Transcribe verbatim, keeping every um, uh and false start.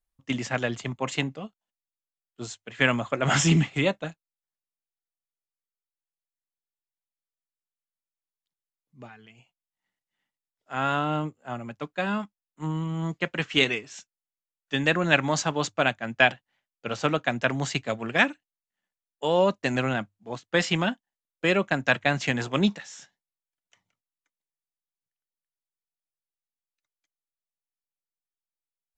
utilizarla al cien por ciento, pues prefiero mejor la más inmediata. Vale. Ah, ahora me toca. Mm, ¿qué prefieres? ¿Tener una hermosa voz para cantar, pero solo cantar música vulgar? ¿O tener una voz pésima, pero cantar canciones bonitas?